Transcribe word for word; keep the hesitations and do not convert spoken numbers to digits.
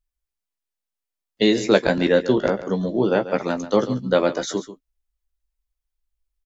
És la candidatura promoguda per l'entorn de Batasuna.